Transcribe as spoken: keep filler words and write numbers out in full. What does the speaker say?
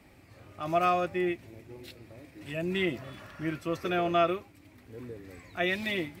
అమరావతి ఇవన్నీ మీరు చూస్తూనే ఉన్నారు. అవన్నీ